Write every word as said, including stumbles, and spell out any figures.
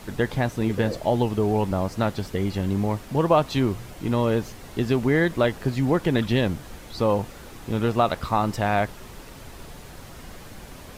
They're canceling events all over the world now. It's not just Asia anymore. What about you? You know, is is it weird? Like, because you work in a gym, so you know there's a lot of contact.